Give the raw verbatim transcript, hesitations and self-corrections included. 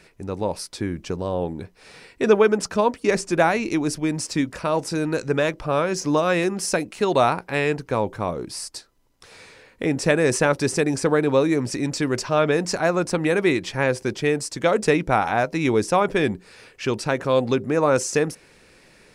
in the loss to Geelong. In the women's comp yesterday, it was wins to Carlton, the Magpies, Lions, St Kilda and Gold Coast. In tennis, after sending Serena Williams into retirement, Ajla Tomljanovic has the chance to go deeper at the U S Open. She'll take on Ludmila Semc.